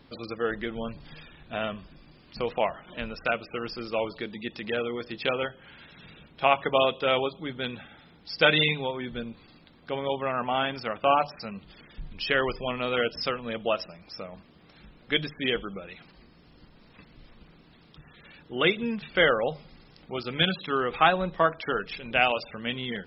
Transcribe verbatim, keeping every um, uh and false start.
This was a very good one um, so far. And the Sabbath services is always good to get together with each other, talk about uh, what we've been studying, what we've been going over in our minds, our thoughts, and, and share with one another. It's certainly a blessing. So good to see everybody. Leighton Farrell was a minister of Highland Park Church in Dallas for many years.